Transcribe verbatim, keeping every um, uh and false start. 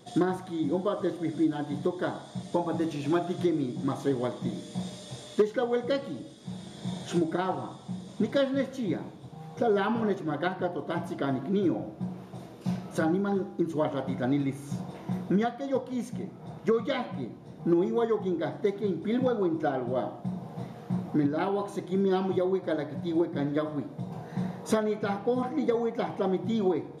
Mas que um patete me pina de tocar, um patete mati que me, mas é igual ti. Desde o que aqui, smucava, ni cas nestia, salamo nech magaka totatsi canicnio, saniman in suatlatitanilis. Mi aquello quisque, yo yaque, no iba yo quingasteque in pilwa o in talwa. Me lawak se kimi amo yawi kalakitiwe kan yawi. Sanita corri yawi tlahtlamitiwe.